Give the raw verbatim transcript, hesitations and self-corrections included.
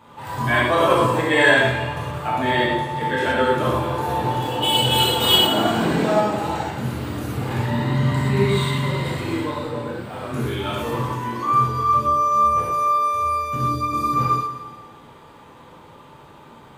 কত বছর থেকে আপনি এই পেশায় জড়িত? আলহামদুলিল্লাহ।